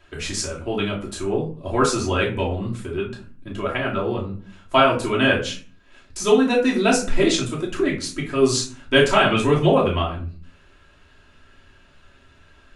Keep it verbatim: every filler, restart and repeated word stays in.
she said, holding up the tool, a horse's leg bone fitted into a handle and filed to an edge. "'Tis only that they've less patience with the twigs, because their time is worth more than mine."